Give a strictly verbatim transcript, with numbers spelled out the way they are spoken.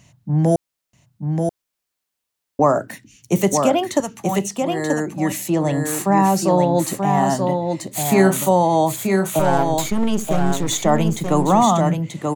more, more work. If it's work. getting to the point, if it's getting where to the point you're feeling frazzled, feeling frazzled, and, and fearful, fearful, and too many things are starting to go wrong, starting to go